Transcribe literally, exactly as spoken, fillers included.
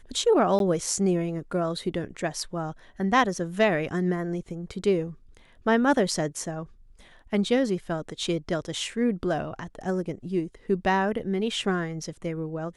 But you are always sneering at girls who don't dress well, and that is a very unmanly thing to do. My mother said so." And Josie felt that she had dealt a shrewd blow at the elegant youth who bowed at many shrines if they were well